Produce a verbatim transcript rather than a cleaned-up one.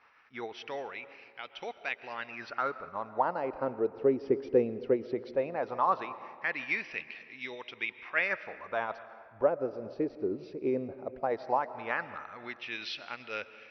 your story. Our talkback line is open on one eight hundred three one six three one six. As an Aussie, how do you think you're to be prayerful about brothers and sisters in a place like Myanmar, which is under